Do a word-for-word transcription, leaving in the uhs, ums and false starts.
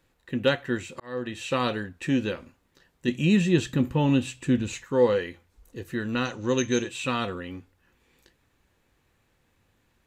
conductors already soldered to them. The easiest components to destroy, if you're not really good at soldering,